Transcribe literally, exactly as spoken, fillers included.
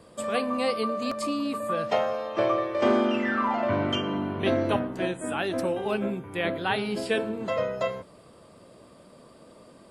Springe in die Tiefe mit Doppelsalto und dergleichen.